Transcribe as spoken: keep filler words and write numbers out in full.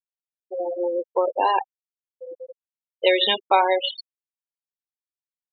and report back. There was no fires.